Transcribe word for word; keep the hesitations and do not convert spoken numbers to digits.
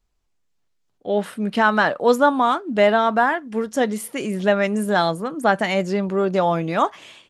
Of, mükemmel. O zaman beraber Brutalist'i izlemeniz lazım. Zaten Adrien Brody oynuyor.